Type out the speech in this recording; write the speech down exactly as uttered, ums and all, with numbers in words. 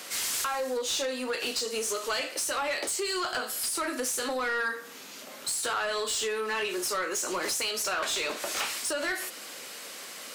I will show you what each of these look like. So I got two of sort of the similar style shoe, not even sort of the similar, same style shoe. So they're